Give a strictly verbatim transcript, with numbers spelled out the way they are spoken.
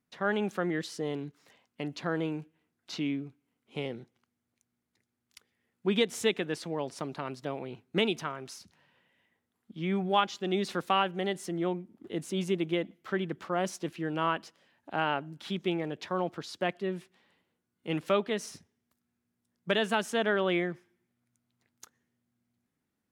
turning from your sin and turning to him. We get sick of this world sometimes, don't we? Many times. You watch the news for five minutes and you'll it's easy to get pretty depressed if you're not uh, keeping an eternal perspective in focus. But as I said earlier,